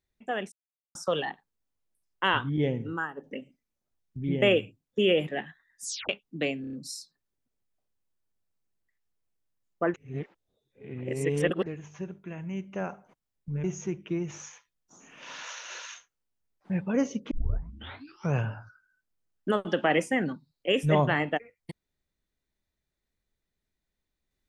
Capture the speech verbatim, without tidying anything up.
del sistema solar. A, Bien. Marte. Bien. B, Tierra. C, Venus. ¿Cuál eh, es el tercer... tercer planeta? Me parece que es... Me parece que... Ah. ¿No te parece? No. Este no. planeta.